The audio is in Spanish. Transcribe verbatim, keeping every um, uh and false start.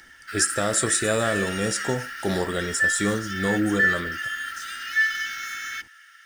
Está asociada a la UNESCO como organización no gubernamental.